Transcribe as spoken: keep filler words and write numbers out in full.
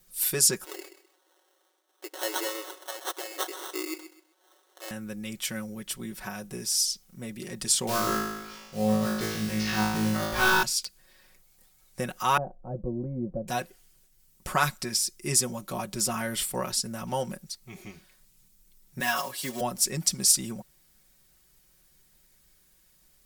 physically and the nature in which we've had this, maybe a disorder or may happen in our past, then I, I believe that that practice isn't what God desires for us in that moment. Mm-hmm. Now, he wants intimacy.